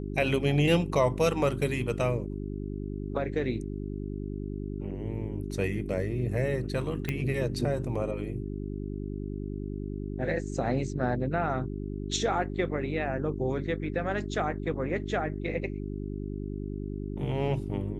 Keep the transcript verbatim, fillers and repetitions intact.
Aluminium, copper, mercury, बताओ। Mercury. हम्म सही भाई है। चलो ठीक है, अच्छा है तुम्हारा भी। अरे साइंस मैंने ना चाट के पढ़ी है, लोग घोल के पीते हैं, मैंने चाट के पढ़ी है, चाट के। हम्म हम्म